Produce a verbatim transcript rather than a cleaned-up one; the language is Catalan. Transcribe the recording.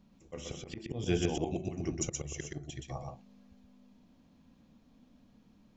Perceptibles és el punt d'observació principal.